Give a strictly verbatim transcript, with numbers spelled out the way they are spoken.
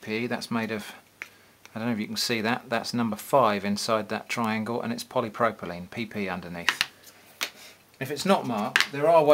P. That's made of, I don't know if you can see that, that's number five inside that triangle, and it's polypropylene, P P underneath. If it's not marked, there are ways